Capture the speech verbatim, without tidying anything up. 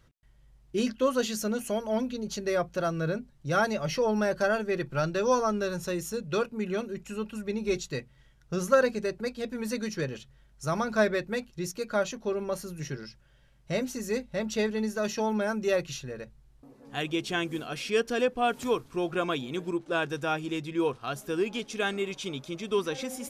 İlk doz aşısını son on gün içinde yaptıranların, yani aşı olmaya karar verip randevu alanların sayısı dört milyon üç yüz otuz bini geçti. Hızlı hareket etmek hepimize güç verir. Zaman kaybetmek riske karşı korunmasız düşürür. Hem sizi hem çevrenizde aşı olmayan diğer kişileri. Her geçen gün aşıya talep artıyor. Programa yeni gruplar da dahil ediliyor. Hastalığı geçirenler için ikinci doz aşı sistemi